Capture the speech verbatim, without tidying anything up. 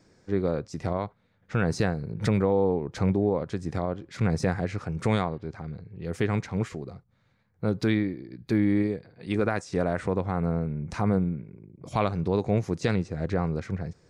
这个几条生产线，郑州、成都这几条生产线还是很重要的，对他们也是非常成熟的。那对于对于一个大企业来说的话呢，他们花了很多的功夫建立起来这样子的生产线。